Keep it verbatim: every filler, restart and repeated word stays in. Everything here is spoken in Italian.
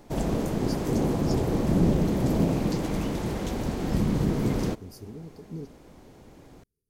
Conservato nel